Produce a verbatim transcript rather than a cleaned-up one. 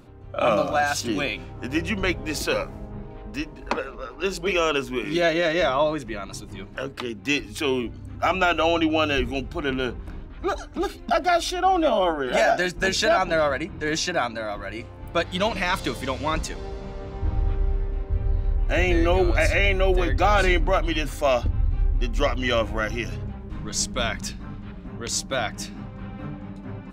on oh, the last shit. wing. Did you make this up? Did uh, let's be honest with you. Yeah, yeah, yeah. I'll always be honest with you. Okay, did so I'm not the only one that's gonna put in a look. Look, I got shit on there already. Yeah, there's there's shit on there already. There is shit on there already. But you don't have to if you don't want to. I ain't no, I ain't no way God ain't brought me this far to drop me off right here. Respect, respect.